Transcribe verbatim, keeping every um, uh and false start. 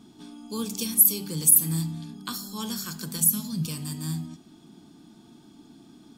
o'lgan sevgilisini ahvoli haqida sog'inganini,